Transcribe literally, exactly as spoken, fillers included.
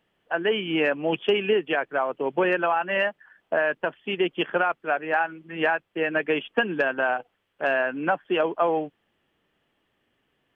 ئەلەی موچەی لێ جیاکراوەتەوە بۆیە لەوانەیە تەفسیرێکی خراپ کراریان یا تێنەگەیشتن لە لە نەسی ئەو ئەو